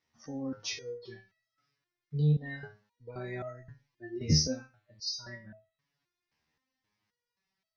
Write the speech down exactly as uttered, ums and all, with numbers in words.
Four children: Nina, Bayard, Melissa, and Simon.